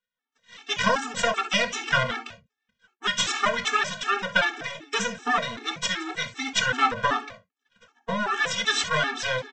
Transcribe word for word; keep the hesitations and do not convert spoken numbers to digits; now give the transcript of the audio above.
He calls himself an anti-comic book, which is how he tries to turn the fact that he isn't funny into a feature, not a bug. Or, as he describes it,